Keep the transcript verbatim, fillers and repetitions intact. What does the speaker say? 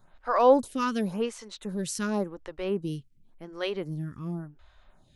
Her old father hastened to her side with the baby and laid it in her arm.